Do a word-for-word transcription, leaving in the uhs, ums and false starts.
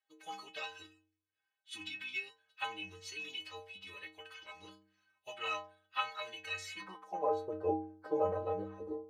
फनखौ दा हो जुदि बियो आंनि मोनसे मिनिथाव भिडिअ रेकर्ड खालामो अब्ला आं आंनि गासिबो फलोवार्सफोरखौ खोमाना लानो हागौ